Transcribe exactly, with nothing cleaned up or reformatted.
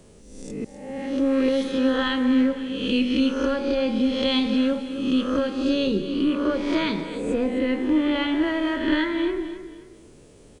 sur un mur, il picotait du pain dur, picotait, picotin, cette poule elle me